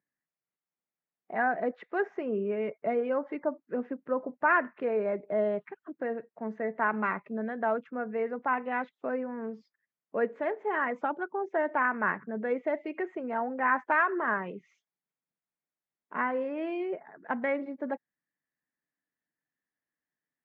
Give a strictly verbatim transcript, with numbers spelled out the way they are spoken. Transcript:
É é tipo assim, eh, aí eu fico eu fico preocupado, porque é é caro pra consertar a máquina, né, da última vez eu paguei acho que foi uns oitocentos reais só pra consertar a máquina, daí você fica assim, é um gasto a mais. Aí a bendita da